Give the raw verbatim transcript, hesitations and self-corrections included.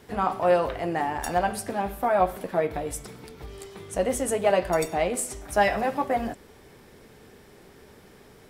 Coconut oil in there, and then I'm just going to fry off the curry paste. So this is a yellow curry paste, so I'm going to pop in